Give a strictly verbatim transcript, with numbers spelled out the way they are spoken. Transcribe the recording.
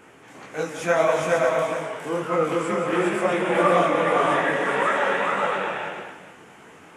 As a child, as a child, we're really funny.